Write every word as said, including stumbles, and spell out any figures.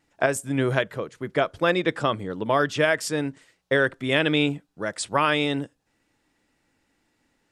as the new head coach. We've got plenty to come here. Lamar Jackson, Eric Bieniemy, Rex Ryan,